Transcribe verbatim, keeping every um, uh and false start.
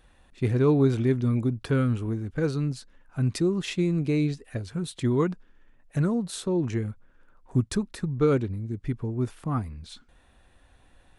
She had always lived on good terms with the peasants until she engaged as her steward an old soldier who took to burdening the people with fines.